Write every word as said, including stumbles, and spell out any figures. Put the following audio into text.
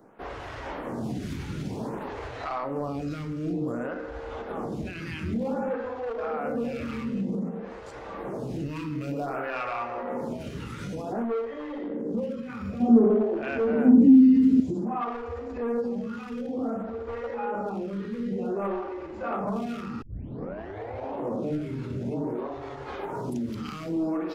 àwọn aláwo mọ̀ wọ́n mọ̀ láàrin ara wọn àwọn